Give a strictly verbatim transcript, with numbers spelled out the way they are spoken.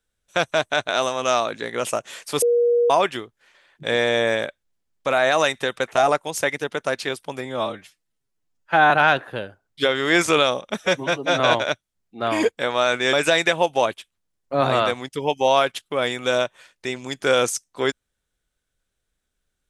Ela manda áudio, é engraçado. Se você áudio, é, para ela interpretar, ela consegue interpretar e te responder em áudio. Caraca. Já viu isso ou não? Nunca- Não. Não. É maneiro, mas ainda é robótico. Ainda é Aham. muito robótico, ainda tem muitas coisas